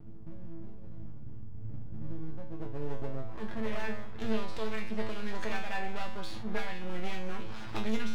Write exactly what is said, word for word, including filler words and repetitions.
En general, los, todo el beneficio económico que era para Bilbao, pues va a venir muy bien, ¿no? Aunque yo no